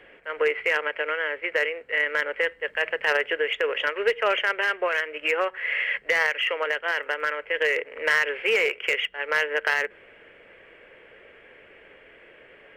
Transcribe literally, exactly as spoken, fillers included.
من بایستی هموطنان عزیز در این مناطق دقت و توجه داشته باشن. روز چهارشنبه هم بارندگی ها در شمال غرب و مناطق مرزی کشور، مرز غرب